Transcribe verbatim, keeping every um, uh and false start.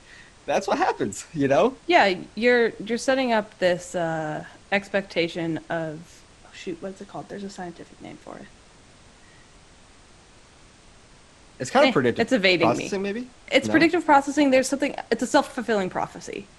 that's what happens, you know? Yeah, you're you're setting up this uh, expectation of, oh shoot, what's it called? There's a scientific name for it. It's kind of eh, predictive. It's evading processing, me. Maybe? It's no? predictive processing. There's something. It's a self-fulfilling prophecy.